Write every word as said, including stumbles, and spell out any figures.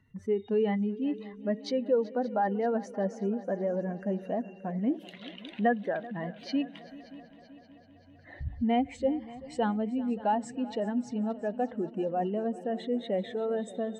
से तो यानी कि बच्चे के ऊपर बाल्यावस्था से ही पर्यावरण का इफेक्ट पड़ने लग जाता है। ठीक, नेक्स्ट है सामाजिक विकास की चरम सीमा प्रकट होती है। बाल्यावस्था से शैशवावस्था